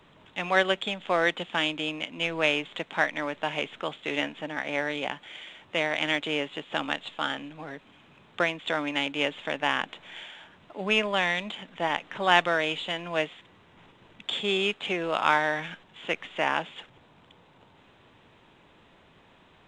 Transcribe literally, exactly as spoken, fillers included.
And we're looking forward to finding new ways to partner with the high school students in our area. Their energy is just so much fun. We're brainstorming ideas for that. We learned that collaboration was key to our success.